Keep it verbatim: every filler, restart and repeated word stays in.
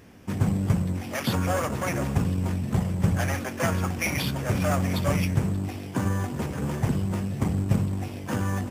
in support of freedom and in defense of peace in Southeast Asia.